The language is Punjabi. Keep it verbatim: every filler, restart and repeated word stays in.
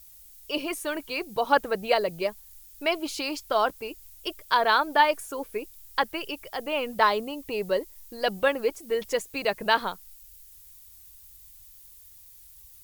ਇਹ ਸੁਣ ਕੇ ਬਹੁਤ ਵਧੀਆ ਲੱਗਿਆ! ਮੈਂ ਵਿਸ਼ੇਸ਼ ਤੌਰ 'ਤੇ ਇੱਕ ਆਰਾਮਦਾਇਕ ਸੋਫੇ ਅਤੇ ਇੱਕ ਅਧਿਐਨ ਡਾਇਨਿੰਗ ਟੇਬਲ ਲੱਭਣ ਵਿੱਚ ਦਿਲਚਸਪੀ ਰੱਖਦਾ ਹਾਂ।